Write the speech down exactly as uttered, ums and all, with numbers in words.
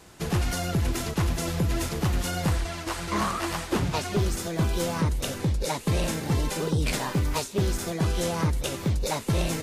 Has visto lo que hace la cerda de tu hija. Has visto lo que hace la cerda.